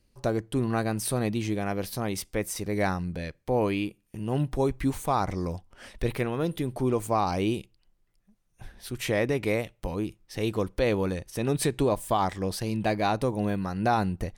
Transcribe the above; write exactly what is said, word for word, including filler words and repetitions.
che tu in una canzone dici che a una persona gli spezzi le gambe, poi non puoi più farlo, perché nel momento in cui lo fai succede che poi sei colpevole. Se non sei tu a farlo, sei indagato come mandante.